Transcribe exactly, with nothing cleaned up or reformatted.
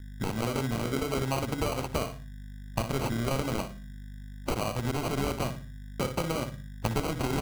നമ്മളുടെ നാട്ടിലെ വരുമാനത്തിന്റെ അവസ്ഥ അത്ര സ്വീകാര്യമല്ല. സാഹചര്യം ശരിയാക്കാൻ പെട്ടെന്ന്